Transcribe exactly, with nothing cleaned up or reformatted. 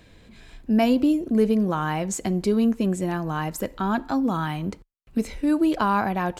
Maybe living lives and doing things in our lives that aren't aligned with who we are at our